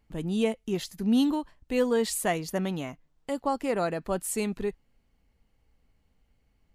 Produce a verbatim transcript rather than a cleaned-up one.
Companhia este domingo pelas seis da manhã. A qualquer hora pode sempre